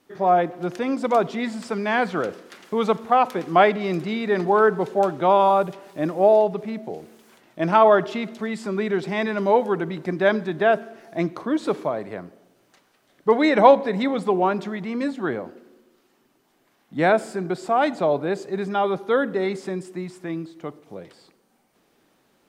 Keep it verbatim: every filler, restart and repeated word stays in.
replied, "The things about Jesus of Nazareth, who was a prophet, mighty in deed and word before God and all the people, and how our chief priests and leaders handed him over to be condemned to death and crucified him. But we had hoped that he was the one to redeem Israel. Yes, and besides all this, it is now the third day since these things took place."